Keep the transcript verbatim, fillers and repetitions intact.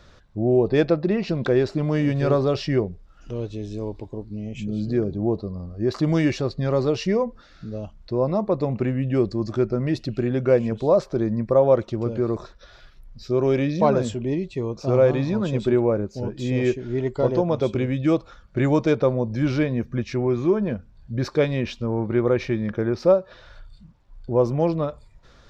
Вот. И эта трещинка, если мы ее не разошьем. Давайте я сделаю покрупнее сейчас. Сделать, вот она. Если мы ее сейчас не разошьем, да, то она потом приведет вот к этому месте прилегания сейчас пластыря, не проварки, во-первых, сырой резиной. Палец уберите. Вот, сырая ага, резина вот не приварится. Вот, и потом это приведет при вот этом вот движении в плечевой зоне, бесконечного превращения колеса, возможно,